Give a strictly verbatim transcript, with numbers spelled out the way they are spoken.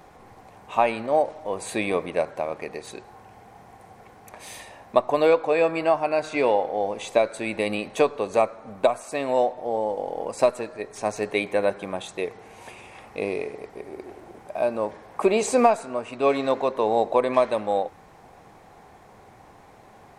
灰の水曜日だったわけです。まあ、この暦の話をしたついでにちょっと脱線をさせて、させていただきまして、えー、あのクリスマスの日取りのことをこれまでも